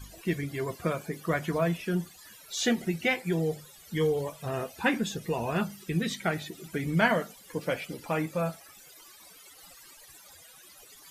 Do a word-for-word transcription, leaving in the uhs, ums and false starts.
giving you a perfect graduation. Simply get your your uh, paper supplier. In this case it would be Marrott Professional Paper.